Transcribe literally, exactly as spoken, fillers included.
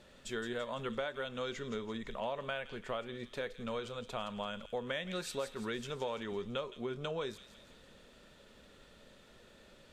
Here you have under background noise removal, you can automatically try to detect noise on the timeline or manually select a region of audio with, no, with noise.